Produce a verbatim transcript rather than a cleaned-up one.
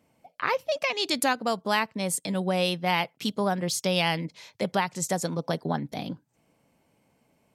I think I need to talk about Blackness in a way that people understand that Blackness doesn't look like one thing.